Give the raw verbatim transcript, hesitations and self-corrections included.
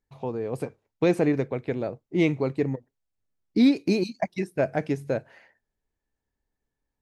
de, o sea, puede salir de cualquier lado y en cualquier momento. Y, y aquí está, aquí está.